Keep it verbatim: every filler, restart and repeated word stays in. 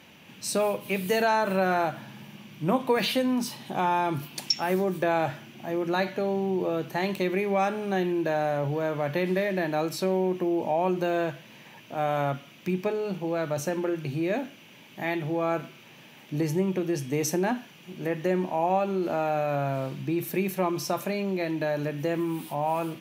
So if there are uh, no questions, um, I would uh, I would like to uh, thank everyone and uh, who have attended, and also to all the uh, people who have assembled here and who are listening to this Desana. Let them all uh, be free from suffering, and uh, let them all